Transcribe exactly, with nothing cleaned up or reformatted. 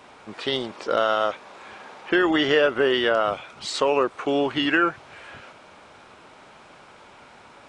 seventeenth. Uh, here we have a uh, solar pool heater.